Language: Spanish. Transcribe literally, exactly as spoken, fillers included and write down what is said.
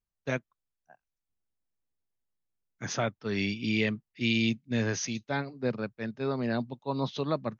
De Exacto, y, y, em- y necesitan de repente dominar un poco no solo la parte